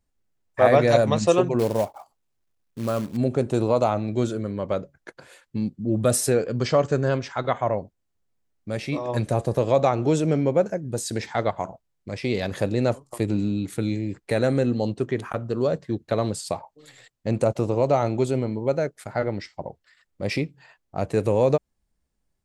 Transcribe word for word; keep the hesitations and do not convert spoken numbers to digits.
حاجة مبادئك من مثلا. سبل الراحة. ما ممكن تتغاضى عن جزء من مبادئك، م- وبس بشرط ان هي مش حاجة حرام. ماشي، اه. انت هتتغاضى عن جزء من مبادئك بس مش حاجة حرام. ماشي، يعني خلينا في ال... في الكلام المنطقي لحد دلوقتي والكلام الصح. انت هتتغاضى عن جزء من مبادئك في حاجة مش حرام. ماشي، هتتغاضى